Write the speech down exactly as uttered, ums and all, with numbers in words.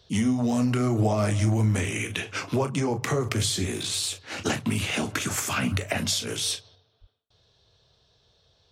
You wonder why you were made, what your purpose is. Let me help you find answers.